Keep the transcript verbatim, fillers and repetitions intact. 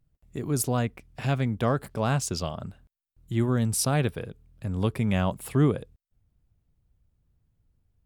It was like having dark glasses on. You were inside of it and looking out through it.